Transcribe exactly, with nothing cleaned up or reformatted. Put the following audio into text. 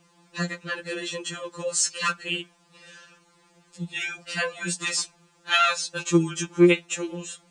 Magnet Division tool called Scapy. You can use this as a tool to create tools.